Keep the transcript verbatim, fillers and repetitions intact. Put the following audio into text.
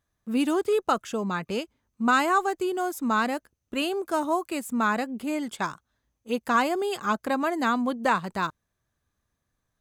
વિરોધી પક્ષો માટે, માયાવતીનો સ્મારક પ્રેમ કહો કે સ્મારક ઘેલછા, એ કાયમી આક્રમણના મુદ્દા હતા.